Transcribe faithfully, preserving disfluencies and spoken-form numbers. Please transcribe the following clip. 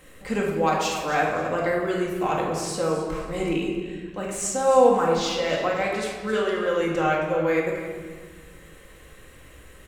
could have watched forever. Like, I really thought it was so pretty. Like, so my shit. Like, I just really, really dug the way that